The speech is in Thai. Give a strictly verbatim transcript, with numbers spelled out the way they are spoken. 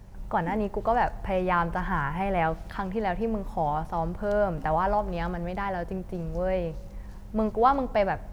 ก่อนหน้านี้กูก็แบบพยายามจะหาให้แล้วครั้งที่แล้วที่มึงขอซ้อมเพิ่มแต่ว่ารอบนี้มันไม่ได้แล้วจริงๆเว้ยมึงกูว่ามึงไปแบบ